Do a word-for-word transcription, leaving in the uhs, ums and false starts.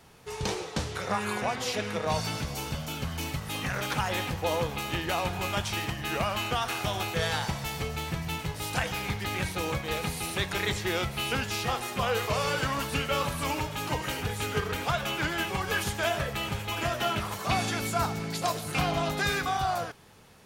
Грохочет гром, сверкает молния в ночи, а на холме стоит безумец и кричит: сейчас поймаю тебя в сумку, и смертельный будешь ты. Мне так хочется, чтоб стало ты мой.